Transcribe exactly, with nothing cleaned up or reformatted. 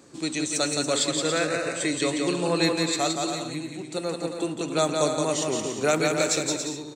সেই জঙ্গলমহলের শালবনী ভীমপুর থানার প্রত্যন্ত গ্রাম পদ্মাসর গ্রামের কাছে